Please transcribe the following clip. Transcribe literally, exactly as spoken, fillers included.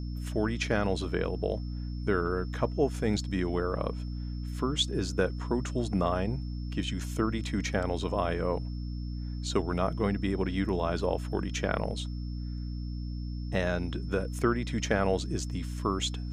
forty channels available. There are a couple of things to be aware of. First is that Pro Tools nine gives you thirty-two channels of I O, so we're not going to be able to utilize all forty channels. And that thirty-two channels is the first